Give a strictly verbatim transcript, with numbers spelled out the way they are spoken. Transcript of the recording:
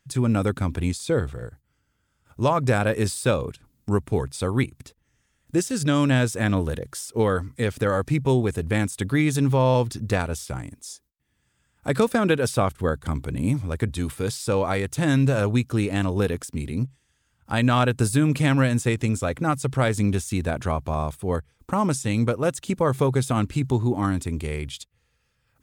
to another company's server. Log data is sowed, reports are reaped. This is known as analytics, or if there are people with advanced degrees involved, data science. I co-founded a software company, like a doofus, so I attend a weekly analytics meeting. I nod at the Zoom camera and say things like, not surprising to see that drop off, or promising, but let's keep our focus on people who aren't engaged.